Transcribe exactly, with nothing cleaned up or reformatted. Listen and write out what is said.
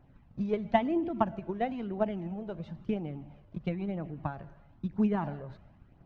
y el talento particular y el lugar en el mundo que ellos tienen y que vienen a ocupar, y cuidarlos.